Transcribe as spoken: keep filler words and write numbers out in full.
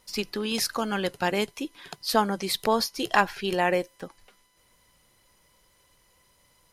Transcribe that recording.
che costituiscono le pareti sono disposti a filaretto.